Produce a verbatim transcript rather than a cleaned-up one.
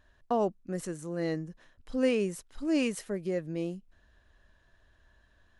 Oh, Missus Lynde, please, please forgive me.